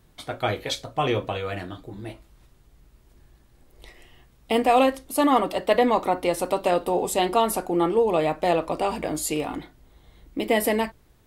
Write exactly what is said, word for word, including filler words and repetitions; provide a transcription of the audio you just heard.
sitä kaikesta paljon paljon enemmän kuin me. Entä olet sanonut, että demokratiassa toteutuu usein kansakunnan luulo ja pelko tahdon sijaan? Miten se näkyy?